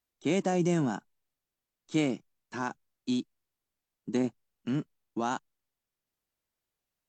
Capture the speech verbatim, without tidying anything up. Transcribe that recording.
携帯電話、けたいでんわ。